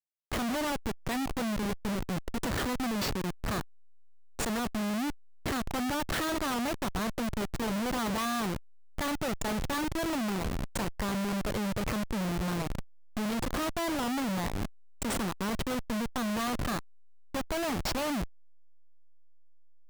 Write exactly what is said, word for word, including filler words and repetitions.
ทำให้เราปิดกั้นคนดีคนอื่นที่จะเข้ามาในชีวิตค่ะสำหรับนี้หากคนรอบข้างเราไม่สามารถเป็นตัวตนให้เราได้การเปิดใจสร้างเพื่อนใหม่ๆจากการนำตัวเองไปทำสิ่งใหม่ๆอยู่ในสภาพแวดล้อมใหม่ๆจะสามารถช่วยคุณผู้ฟังได้ค่ะยกตัวอย่างเช่น